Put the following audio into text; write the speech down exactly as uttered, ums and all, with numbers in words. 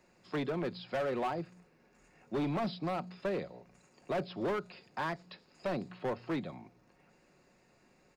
freedom, its very life. We must not fail. Let's work, act, think for freedom.